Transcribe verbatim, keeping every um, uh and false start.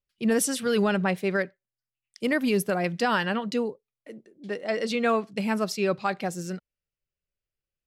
you know, this is really one of my favorite interviews that I've done. I don't do, the, as you know, the Hands Off C E O podcast is an